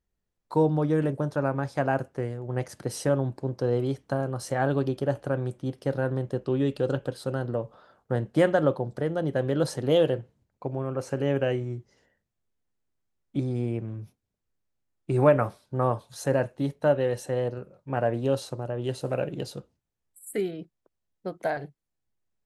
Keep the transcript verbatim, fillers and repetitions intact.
cómo yo le encuentro la magia al arte, una expresión, un punto de vista, no sé, algo que quieras transmitir que es realmente tuyo y que otras personas lo, lo entiendan, lo comprendan y también lo celebren, como uno lo celebra y, y, y bueno, no, ser artista debe ser maravilloso, maravilloso, maravilloso. Sí, total.